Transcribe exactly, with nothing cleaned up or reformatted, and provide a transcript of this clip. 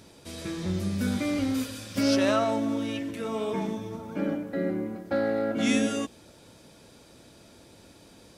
Shall we go? You